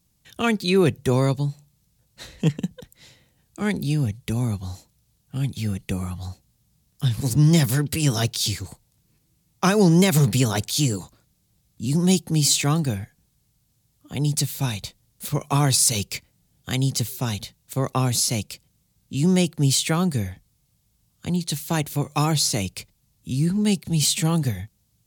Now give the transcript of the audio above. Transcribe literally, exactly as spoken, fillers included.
Aren't you adorable? Aren't you adorable? Aren't you adorable? I will never be like you. I will never be like you. You make me stronger. I need to fight for our sake. I need to fight for our sake. You make me stronger. I need to fight for our sake. You make me stronger.